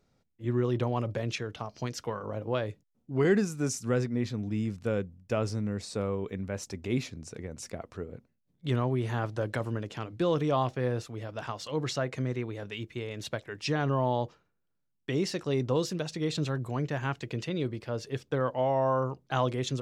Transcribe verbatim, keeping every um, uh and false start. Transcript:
You really don't want to bench your top point scorer right away. Where does this resignation leave the dozen or so investigations against Scott Pruitt? You know, we have the Government Accountability Office, we have the House Oversight Committee, we have the E P A Inspector General. Basically, those investigations are going to have to continue because if there are allegations